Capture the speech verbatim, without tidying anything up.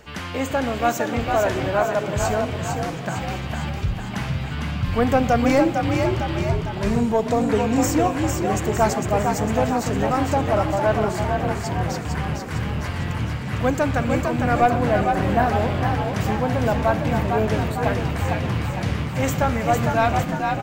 Esta nos va a servir para liberar la presión. Cuentan también en un botón de inicio, en este caso para encenderlo se levanta, para apagarlo se apaga. Cuentan también con una válvula de drenado que se encuentra en la parte inferior de los tanques. Esta me va a ayudar